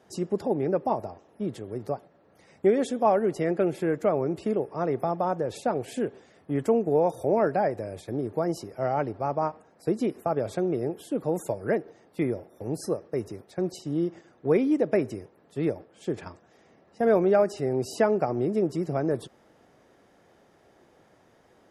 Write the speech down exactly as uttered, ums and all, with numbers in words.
其不透明的报道一直未断。《纽约时报》日前更是撰文披露阿里巴巴的上市与中国红二代的神秘关系，而阿里巴巴随即发表声明，矢口否认具有红色背景，称其唯一的背景只有市场。下面我们邀请香港明镜集团的